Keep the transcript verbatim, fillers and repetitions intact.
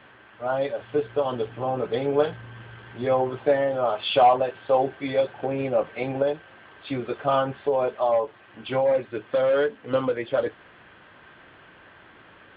right? A sister on the throne of England. You know what I'm saying? Uh, Charlotte Sophia, Queen of England. She was a consort of George the Third. Remember, they tried to